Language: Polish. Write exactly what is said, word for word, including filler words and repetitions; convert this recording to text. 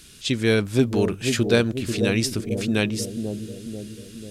właściwie wybór siódemki finalistów i finalistów